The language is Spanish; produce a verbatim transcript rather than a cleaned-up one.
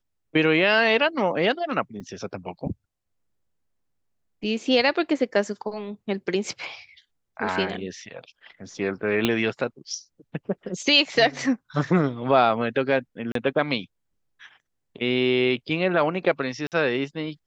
Pero ella era, no, ella no era una princesa tampoco. Y sí era porque se casó con el príncipe al Ay, final. es cierto, es cierto, él le dio estatus. Sí, exacto. Va, me toca, le toca a mí. Eh, ¿quién es la única princesa de Disney